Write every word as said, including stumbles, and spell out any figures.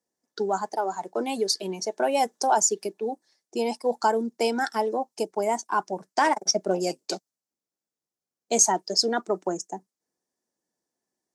tú vas a trabajar con ellos en ese proyecto, así que tú tienes que buscar un tema, algo que puedas aportar a ese proyecto. Exacto, es una propuesta.